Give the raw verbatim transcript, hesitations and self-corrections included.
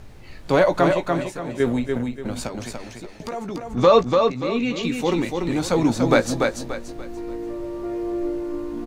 To je okamžik, kdy se objevují dinosauři. Opravdu vel, vel, největší formy dinosaurů vůbec.